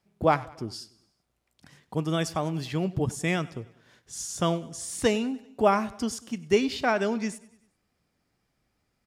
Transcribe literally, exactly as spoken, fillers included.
quartos. Quando nós falamos de um por cento, são cem quartos que deixarão de